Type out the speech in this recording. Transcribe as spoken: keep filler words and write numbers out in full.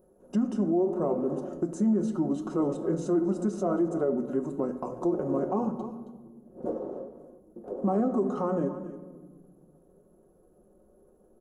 Due to war problems, the Tsimia school was closed, and so it was decided that I would live with my uncle and my aunt. My uncle Kane